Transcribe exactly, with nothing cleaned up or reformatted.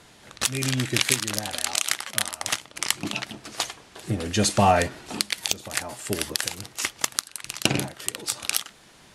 maybe you could figure that out. Uh, you know, just by just by how full the thing back feels.